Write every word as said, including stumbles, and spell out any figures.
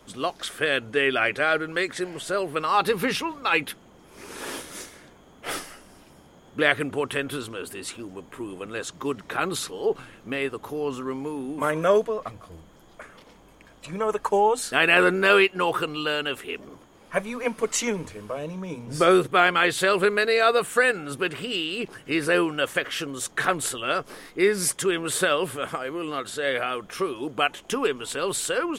locks fair daylight out and makes himself an artificial night. Black and portentous must this humour prove, unless good counsel may the cause remove. My noble uncle, do you know the cause? I neither know it nor can learn of him. Have you importuned him by any means? Both by myself and many other friends, but he, his own affection's counsellor, is to himself, I will not say how true, but to himself so